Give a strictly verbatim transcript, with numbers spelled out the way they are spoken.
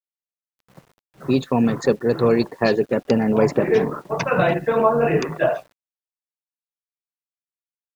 Each form except rhetoric has a captain and vice-captain.